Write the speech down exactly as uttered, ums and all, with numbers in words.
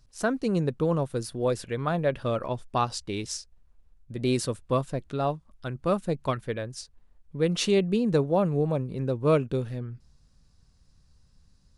Something in the tone of his voice reminded her of past days, the days of perfect love and perfect confidence, when she had been the one woman in the world to him.